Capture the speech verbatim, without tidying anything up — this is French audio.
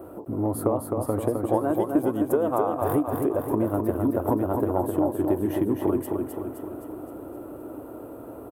Bonsoir, bonsoir, chef. On invite les auditeurs à réécouter la première interview, la première intervention. Tu étais venu chez nous pour l'expliquer.